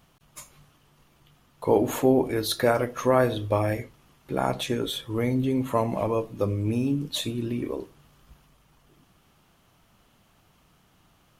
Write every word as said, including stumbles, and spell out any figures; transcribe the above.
Kouffo is characterized by plateaus ranging from above the mean sea level.